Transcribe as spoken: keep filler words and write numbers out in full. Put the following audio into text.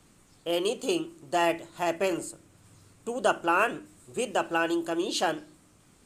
anything that happens to the plan with the Planning Commission